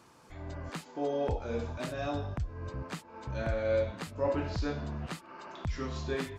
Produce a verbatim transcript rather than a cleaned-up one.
For of N L, uh, Robinson, Trusty,